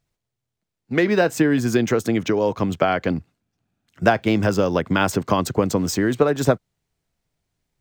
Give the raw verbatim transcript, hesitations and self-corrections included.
maybe that series is interesting if Joel comes back and that game has a like massive consequence on the series, but I just have